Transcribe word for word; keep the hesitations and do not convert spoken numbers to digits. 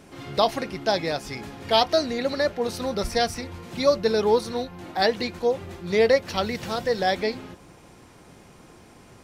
ਦਫ਼ਨ ਕੀਤਾ ਗਿਆ ਸੀ। ਕਾਤਲ ਨੀਲਮ ਨੇ ਪੁਲਿਸ ਨੂੰ ਦੱਸਿਆ ਸੀ ਕਿ ਉਹ ਦਿਲਰੋਜ਼ ਨੂੰ ਐਲਡੀਕੋ ਨੇੜੇ ਖਾਲੀ ਥਾਂ ਤੇ ਲੈ ਗਈ